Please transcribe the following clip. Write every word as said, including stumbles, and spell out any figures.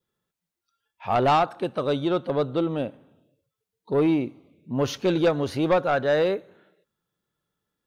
حالات کے تغیر و تبدل میں کوئی مشکل یا مصیبت آ جائے